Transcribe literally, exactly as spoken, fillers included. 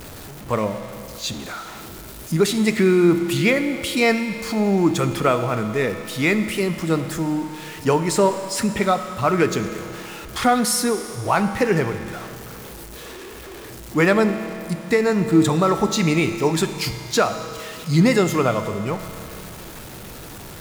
벌어집니다. 이것이 이제 그 비엔피엔푸 전투라고 하는데, 비엔피엔푸 전투, 여기서 승패가 바로 결정돼요. 프랑스 완패를 해버립니다. 왜냐면 이때는 그 정말로 호치민이 여기서 죽자 인해 전술로 나갔거든요.